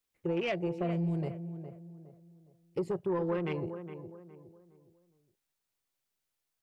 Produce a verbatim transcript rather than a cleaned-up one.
Creía que ella era inmune. Eso estuvo bueno.